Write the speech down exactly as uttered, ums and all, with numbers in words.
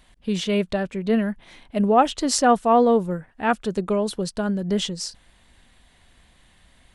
He shaved after dinner and washed himself all over after the girls was done the dishes.